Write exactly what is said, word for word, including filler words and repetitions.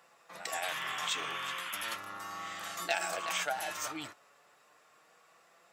Now try three.